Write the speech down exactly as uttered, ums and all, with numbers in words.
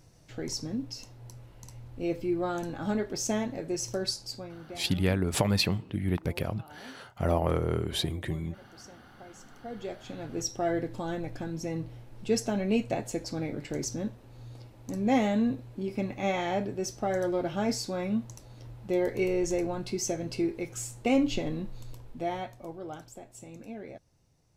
Filiale formation de Hewlett Packard. Alors euh, c'est une, une projection of this prior decline that comes in just underneath that six one eight retracement. And then you can add this prior low to high swing. There is a one two seven two extension that overlaps that same area.